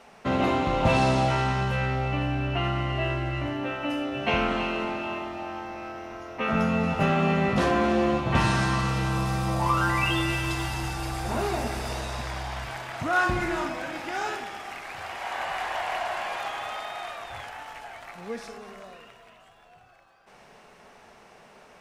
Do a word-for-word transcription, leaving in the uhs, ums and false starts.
I wish it would have